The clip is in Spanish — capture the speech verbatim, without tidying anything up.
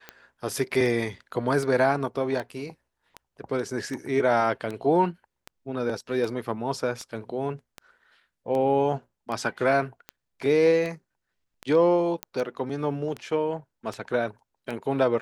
Así que como es verano todavía aquí, te puedes deci- ir a Cancún, una de las playas muy famosas, Cancún, o Mazatlán, que yo te recomiendo mucho Mazatlán. Cancún, la verdad.